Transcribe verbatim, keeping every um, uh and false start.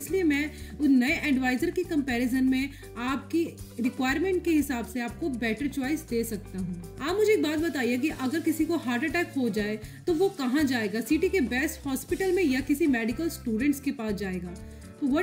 इसलिए मैं उन नए एडवाइज़र के कंपैरिजन में आपकी रिक्वायरमेंट के हिसाब से आपको बेटर चॉइस दे सकता हूँ। आप मुझे एक बात बताइए कि अगर किसी को हार्ट अटैक हो जाए तो वो कहाँ जाएगा, सिटी के बेस्ट हॉस्पिटल में या किसी मेडिकल स्टूडेंट्स के पास जाएगा?